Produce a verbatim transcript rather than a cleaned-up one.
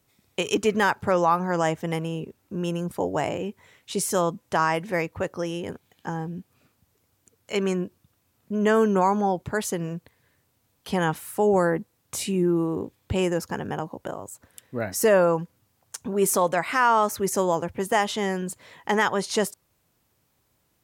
it, it did not prolong her life in any meaningful way. She still died very quickly. Um, I mean, no normal person can afford to pay those kind of medical bills. Right. So we sold their house, we sold all their possessions, and that was just